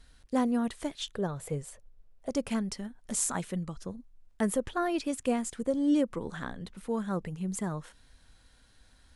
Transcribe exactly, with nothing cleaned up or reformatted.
Lanyard fetched glasses, a decanter, a siphon bottle, and supplied his guest with a liberal hand before helping himself.